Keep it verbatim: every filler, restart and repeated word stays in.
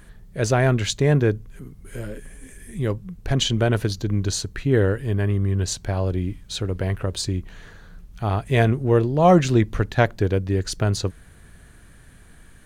As I understand it, uh, you know, pension benefits didn't disappear in any municipality sort of bankruptcy, uh, and were largely protected at the expense of